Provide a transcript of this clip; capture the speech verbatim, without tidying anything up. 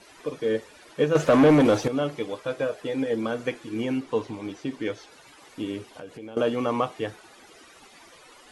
porque es hasta meme nacional que Oaxaca tiene más de quinientos municipios y al final hay una mafia.